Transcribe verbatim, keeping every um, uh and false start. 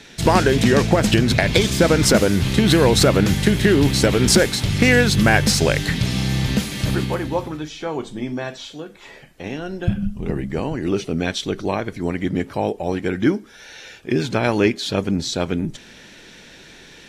Responding to your questions at eight seven seven, two zero seven, two two seven six. Here's Matt Slick. Everybody, welcome to the show. It's me, Matt Slick, and there we go. You're listening to Matt Slick Live. If you want to give me a call, all you got to do is dial eight seven seven